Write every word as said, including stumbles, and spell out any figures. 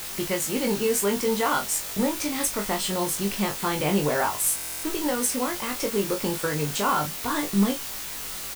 Because you didn't use LinkedIn Jobs. LinkedIn has professionals you can't find anywhere else, including those who aren't actively looking for a new job, but might